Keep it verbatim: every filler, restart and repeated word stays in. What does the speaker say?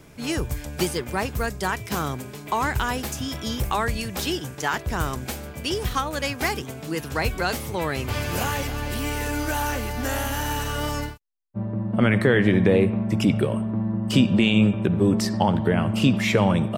You visit right rug dot com, R I T E R U G dot com. Be holiday ready with Right Rug Flooring. Right here, right now. I'm going to encourage you today to keep going. Keep being the boots on the ground. Keep showing up.